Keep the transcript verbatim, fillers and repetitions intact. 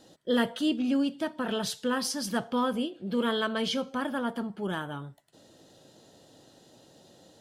L'equip lluita per les places de podi durant la major part de la temporada.